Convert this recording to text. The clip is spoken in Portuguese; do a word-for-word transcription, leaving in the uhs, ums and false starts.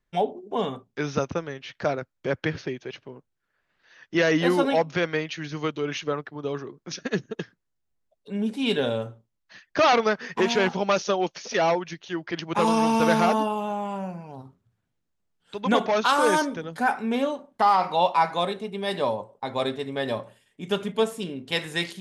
alguma. Exatamente, cara, é perfeito. É tipo. E aí, Eu só o- não. obviamente, os desenvolvedores tiveram que mudar o jogo. Mentira. Claro, né? Eles tiveram a Ah, informação oficial de que o que eles botaram no jogo estava errado. ah. Todo o Não, propósito foi ah, esse, entendeu? ca- meu. Tá, agora, agora eu entendi melhor. Agora eu entendi melhor. Então, tipo assim, quer dizer